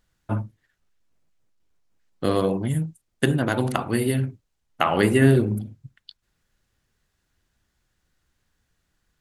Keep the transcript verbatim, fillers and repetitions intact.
ờ mấy tính là bà cũng tội chứ, tội chứ.